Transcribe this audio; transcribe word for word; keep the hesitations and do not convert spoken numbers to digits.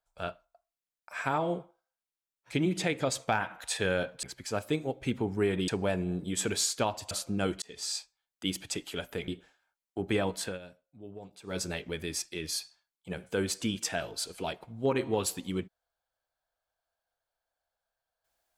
Uh, how can you take us back to, to, because I think what people really, to when you sort of started to notice these particular things, will be able to, will want to resonate with is, is, you know, those details of like what it was that you would.